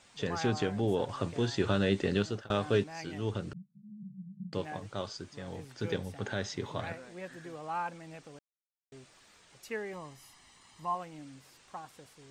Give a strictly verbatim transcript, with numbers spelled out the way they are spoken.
选秀节目我很不喜欢的一点就是它会植入很多广告时间，我这点我不太喜欢。Right. We have to do a lot of manipulation, materials, volumes, processes.